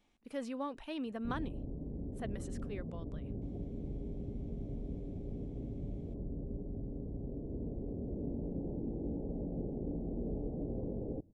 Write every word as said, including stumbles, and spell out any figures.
Because you won't pay me the money, said Missus Clear boldly.